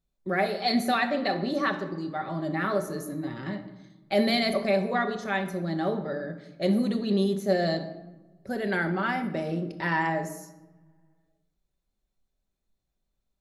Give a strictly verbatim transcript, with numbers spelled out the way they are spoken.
right? And so I think that we have to believe our own analysis in that. And then it's, okay, who are we trying to win over? And who do we need to put in our mind bank as